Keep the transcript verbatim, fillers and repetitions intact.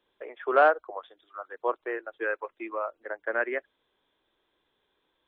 insular, como es Insular Deporte, la Ciudad Deportiva Gran Canaria.